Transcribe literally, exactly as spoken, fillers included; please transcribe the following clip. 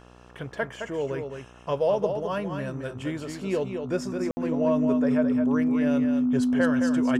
contextually, of all the blind men that Jesus healed, this is the only one that they had to bring in his parents to